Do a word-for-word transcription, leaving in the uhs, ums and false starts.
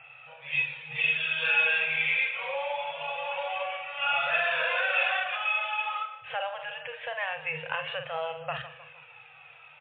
سلام و درود دوستان عزیز، عصرتان بخیر.